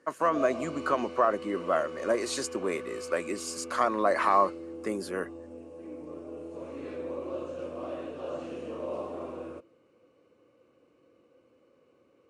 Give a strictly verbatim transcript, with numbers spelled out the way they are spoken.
From like you become a product of your environment. Like it's just the way it is. Like it's just kind of like how things are.